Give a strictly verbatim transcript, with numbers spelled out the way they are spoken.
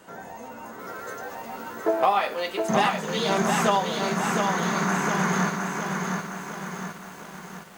Alright, when it gets back to me, I'm sorry, I'm sorry.